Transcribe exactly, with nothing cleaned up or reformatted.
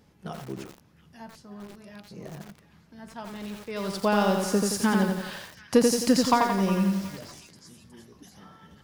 not voodoo. Absolutely, absolutely. Yeah. And that's how many feel as well. It's, it's kind of dis- disheartening.